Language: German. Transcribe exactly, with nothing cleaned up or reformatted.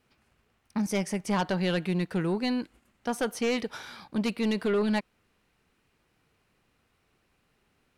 Und sie hat gesagt, sie hat auch ihrer Gynäkologin das erzählt und die Gynäkologin hat